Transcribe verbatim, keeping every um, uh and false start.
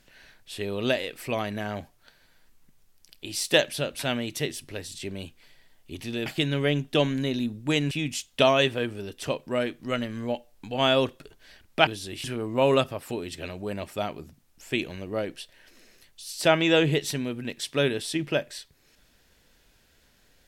So he'll let it fly now. He steps up Sammy, he takes the place of Jimmy. He delivers in the ring. Dom nearly wins. Huge dive over the top rope, running ro- wild. Back was a roll up. I thought he was going to win off that with feet on the ropes. Sammy though hits him with an exploder suplex.